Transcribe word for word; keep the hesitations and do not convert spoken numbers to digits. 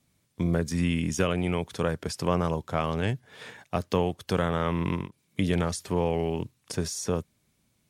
medzi zeleninou, ktorá je pestovaná lokálne, a tou, ktorá nám ide na stôl cez